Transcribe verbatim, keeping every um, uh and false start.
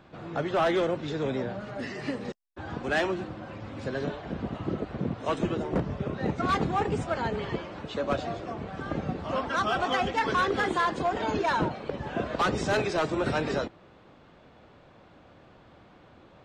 अभी तो आगे हो रहा हूँ, पीछे तो हो नहीं रहा। बुलाए मुझे, चला जाओ और कुछ बताओ। तो आज वोट किसको डालने आए? शहबाज शरीफ। तो आप बताइए क्या खान का साथ छोड़ रहे हैं या पाकिस्तान के साथ हूँ मैं? खान के साथ।